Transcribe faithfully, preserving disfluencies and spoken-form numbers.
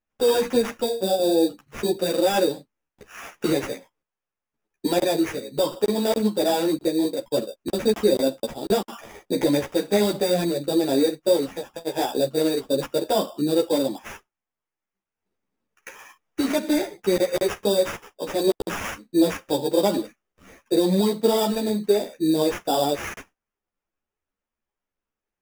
Todo esto es como súper raro. Fíjense. Mayra dice, Doc, tengo una superada y tengo un recuerdo. No sé si habrá pasado o no. De que me desperté, volteé a mi abdomen abierto y jajaja, la prueba de que despertó y no recuerdo más. Fíjate que esto es, o sea, no es, no es poco probable. Pero muy probablemente no estabas